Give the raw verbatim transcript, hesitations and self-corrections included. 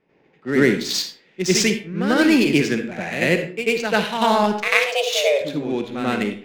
Greece. You see, money isn't bad, it's the hard attitude towards money